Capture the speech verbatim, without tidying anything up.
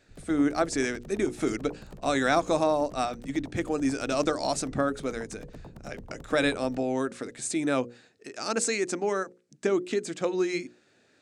food. Obviously, they, they do food, but all your alcohol. Um, you get to pick one of these other awesome perks, whether it's a, a, a credit on board for the casino. It, honestly, it's a more, though kids are totally